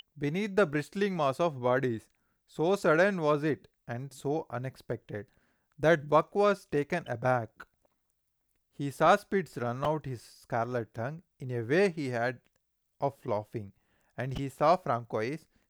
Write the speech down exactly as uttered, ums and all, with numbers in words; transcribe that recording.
beneath the bristling mass of bodies. So sudden was it, and so unexpected, that Buck was taken aback. He saw Spitz run out his scarlet tongue in a way he had of laughing, and he saw Francois